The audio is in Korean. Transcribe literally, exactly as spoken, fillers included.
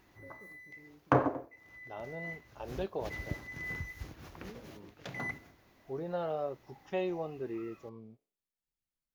나는 안 될 것 같아. 음. 우리나라 국회의원들이 좀